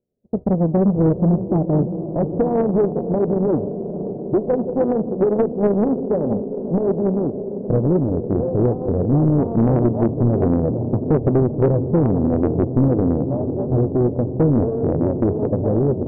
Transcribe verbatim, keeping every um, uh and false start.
The president will start a challenges may be new. The instruments with which we meet them may be new. Проблемы, которые стоят перед нами, могут быть новыми, способы их выражения могут быть новыми, а эти способности, если это дает,